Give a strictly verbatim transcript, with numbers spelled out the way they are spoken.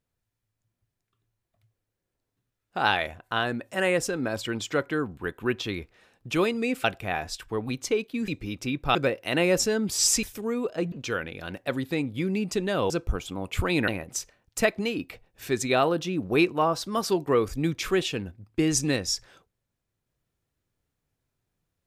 Hi, I'm N I S M Master Instructor Rick Ritchie. Join me for a podcast where we take you C P T by N I S M see through a journey on everything you need to know as a personal trainer. Science, technique, physiology, weight loss, muscle growth, nutrition, business.